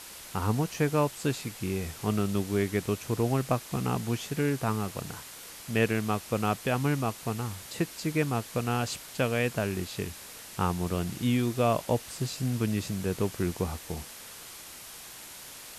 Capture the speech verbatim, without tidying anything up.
아무 죄가 없으시기에 어느 누구에게도 조롱을 받거나 무시를 당하거나 매를 맞거나 뺨을 맞거나 채찍에 맞거나 십자가에 달리실 아무런 이유가 없으신 분이신데도 불구하고